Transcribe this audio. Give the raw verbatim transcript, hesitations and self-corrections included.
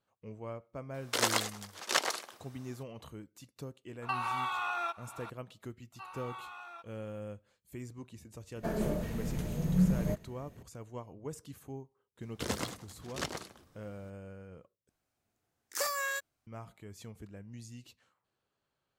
On voit pas mal de combinaisons entre TikTok et la musique, Instagram qui copie TikTok, euh, Facebook qui essaie de sortir des trucs. On va essayer de faire tout ça avec toi pour savoir où est-ce qu'il faut que notre marque soit. Euh, marque, si on fait de la musique,